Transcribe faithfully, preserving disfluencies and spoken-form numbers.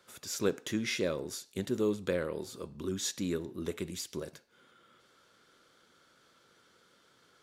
to slip two shells into those barrels of blue steel lickety-split.